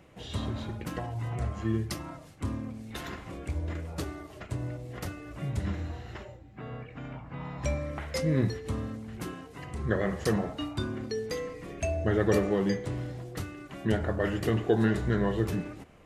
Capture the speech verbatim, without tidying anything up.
Nossa, isso aqui tá uma maravilha. Hum. Galera, foi mal. Mas agora eu vou ali me acabar de tanto comer esse negócio aqui.